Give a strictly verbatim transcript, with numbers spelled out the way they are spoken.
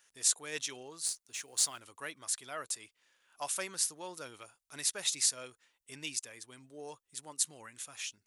Their square jaws, the sure sign of a great muscularity, are famous the world over, and especially so in these days when war is once more in fashion.